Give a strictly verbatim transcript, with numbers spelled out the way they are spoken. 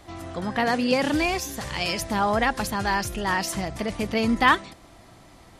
Como cada viernes, a esta hora, pasadas las trece treinta,